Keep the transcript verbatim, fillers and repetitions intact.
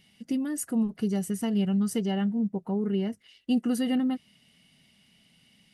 últimas como que ya se salieron, no sé, ya eran como un poco aburridas. Incluso yo no me